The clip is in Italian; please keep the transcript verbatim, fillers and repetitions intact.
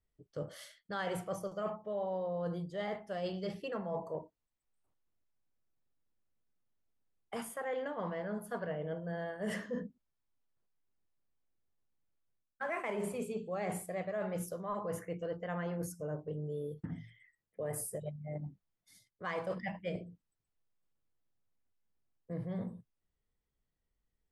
Tutto. No, hai risposto troppo di getto. È il delfino moco. E sarà il nome, non saprei. Non... Magari sì, sì, può essere, però è messo moco, è scritto lettera maiuscola, quindi può essere. Vai, tocca a te. Mhm.